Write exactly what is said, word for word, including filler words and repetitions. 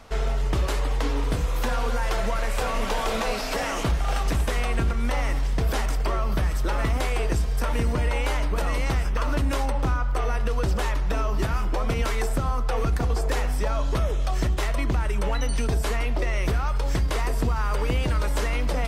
Flow like water, so I'm gon' lay down. Just saying I'm the man, facts bro. Lot of haters, tell me where they at though. I'm the new pop, all I do is rap though. Want me on your song, throw a couple stats, yo. Everybody wanna do the same thing. That's why we ain't on the same page.